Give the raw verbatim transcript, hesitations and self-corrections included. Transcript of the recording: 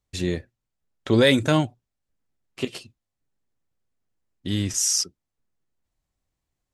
G. Tu lê então? Que que... Isso.